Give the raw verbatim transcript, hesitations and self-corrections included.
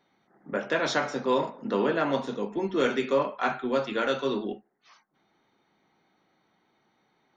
Bertara sartzeko, dowela motzeko puntu erdiko arku bat igaroko dugu.